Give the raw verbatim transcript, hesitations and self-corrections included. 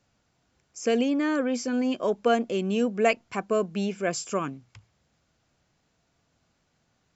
Selina recently opened A New Black Pepper Beef Restaurant